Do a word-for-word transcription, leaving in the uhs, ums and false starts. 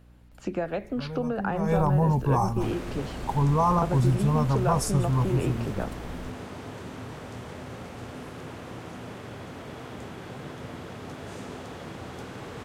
Zigarettenstummel einsammeln ist irgendwie eklig. Aber sie liegen zu lassen noch viel ekliger.